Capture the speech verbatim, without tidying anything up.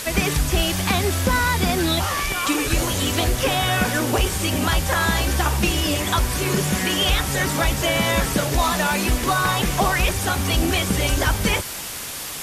this tape and suddenly, do you even care? You're wasting my time. Stop being obtuse. The answer's right there. So what, are you blind? Or is something missing? Stop this.